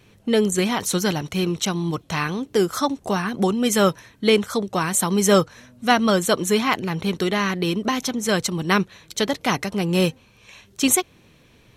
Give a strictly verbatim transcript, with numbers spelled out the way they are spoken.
nâng giới hạn số giờ làm thêm trong một tháng từ không quá bốn mươi giờ lên không quá sáu mươi giờ và mở rộng giới hạn làm thêm tối đa đến ba trăm giờ trong một năm cho tất cả các ngành nghề. Chính sách